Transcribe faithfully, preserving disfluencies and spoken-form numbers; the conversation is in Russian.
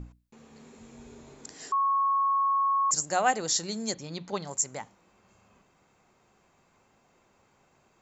разговариваешь или нет я не понял тебя